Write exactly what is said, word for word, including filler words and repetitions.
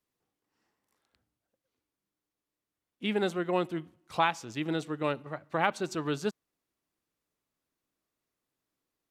Even as we're going through classes, even as we're going, perhaps it's a resistance